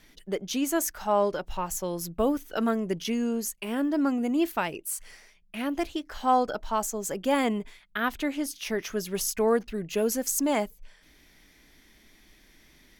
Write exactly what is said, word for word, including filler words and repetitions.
that Jesus called apostles both among the Jews and among the Nephites, and that he called apostles again after his church was restored through Joseph Smith,